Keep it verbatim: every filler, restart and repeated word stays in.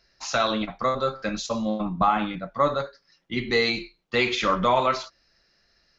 selling a product and someone buying the product, eBay takes your dollars,